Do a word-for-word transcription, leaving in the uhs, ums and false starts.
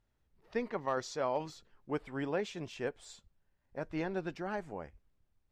Think of ourselves with relationships at the end of the driveway.